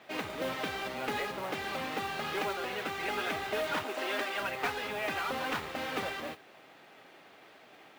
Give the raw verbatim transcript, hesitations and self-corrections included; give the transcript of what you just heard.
Yo cuando venía persiguiendo la canción, pues yo venía manejando y yo venía grabando.